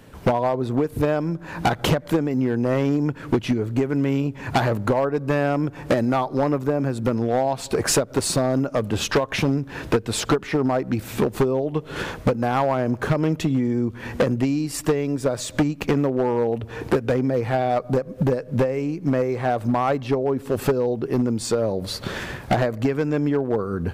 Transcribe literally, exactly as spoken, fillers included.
While I was with them, I kept them in your name, which you have given me. I have guarded them, and not one of them has been lost except the son of destruction, that the scripture might be fulfilled. But now I am coming to you, and these things I speak in the world, that they may have that, that they may have my joy fulfilled in themselves. I have given them your word,